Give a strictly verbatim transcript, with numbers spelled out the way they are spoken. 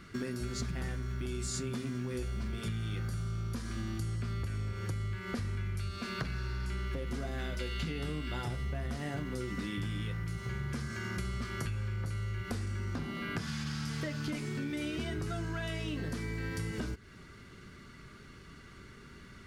Humans can't be seen with me. They'd rather kill my family. They kicked me in the rain.